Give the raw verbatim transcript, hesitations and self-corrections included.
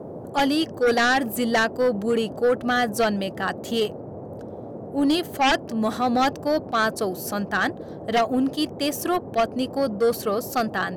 Ali collar जिल्लाको बुढीकोटमा जन्मेका थिए। उनी फत मुहम्मदको पाँचौँ सन्तान र उनकी तेस्रो पत्नीको दोस्रो सन्तान